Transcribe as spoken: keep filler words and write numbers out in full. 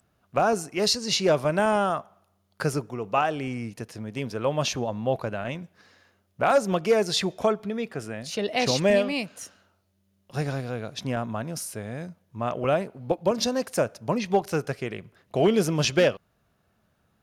ואז יש איזושהי הבנה כזו גלובלית, אתם יודעים, זה לא משהו עמוק עדיין, ואז מגיע איזשהו קול פנימי כזה, של אש שאומר, פנימית. רגע, רגע, רגע, שנייה, מה אני עושה? מה, אולי, בוא, בוא נשנה קצת, בוא נשבור קצת את הכלים. קוראים לזה משבר.